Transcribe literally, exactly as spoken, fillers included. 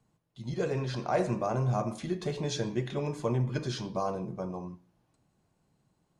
Die niederländischen Eisenbahnen haben viele technische Entwicklungen von den britischen Bahnen übernommen.